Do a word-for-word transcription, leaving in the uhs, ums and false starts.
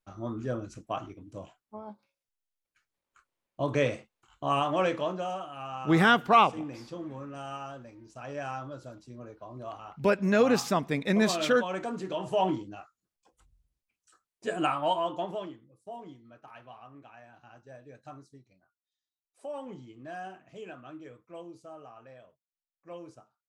我唔知係咪十八億咁多。OK， 啊，我哋講咗啊， we have problems. 聖靈充滿啦，靈洗啊，咁啊上次我哋講咗啊。But notice something in this church. 我哋今次講方言啦，即係嗱，我我講方言，方言唔係大話咁解啊嚇，即係呢個 tongue speaking 啊。方言咧，希臘文叫做 glossa laleo，glossa